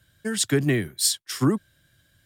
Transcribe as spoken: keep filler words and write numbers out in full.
Here's good news. True